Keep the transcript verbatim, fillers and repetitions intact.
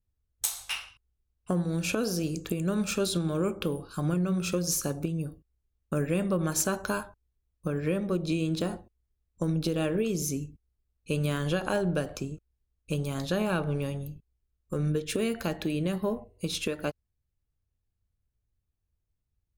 Omu nshozi twine omushozi Moroto hamwe n'omushozi Sabinyo, orurembo Masaka, orurembo Jinja, omugyera Rwizi, enyanja Albert, enyanja ya Bunyonyi. Omu bicweka twineho ekicweka